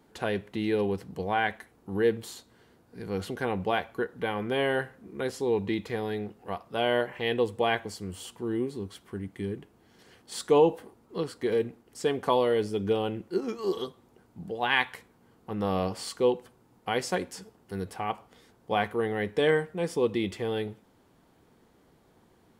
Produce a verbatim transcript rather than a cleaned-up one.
type deal with black ribs. They have some kind of black grip down there. Nice little detailing right there. Handles black with some screws. Looks pretty good. Scope looks good. Same color as the gun. Ugh. Black on the scope eyesight in the top. Black ring right there. Nice little detailing.